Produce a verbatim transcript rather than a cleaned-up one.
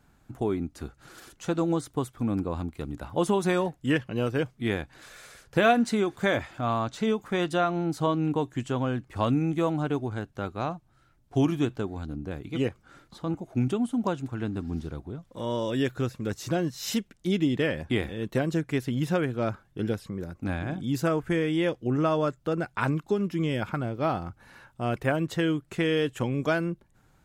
포인트 최동호 스포츠 평론가와 함께합니다. 어서 오세요. 예, 안녕하세요. 예, 대한체육회 아, 체육회장 선거 규정을 변경하려고 했다가 보류됐다고 하는데 이게 예. 선거 공정성과 좀 관련된 문제라고요? 어, 예, 그렇습니다. 지난 십일 일에 예. 대한체육회에서 이사회가 열렸습니다. 네. 이사회에 올라왔던 안건 중에 하나가 아, 대한체육회 정관